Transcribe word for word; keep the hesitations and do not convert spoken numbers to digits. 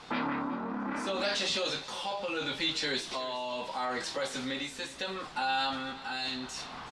So that just shows a couple of the features of our Expressive MIDI system, um, and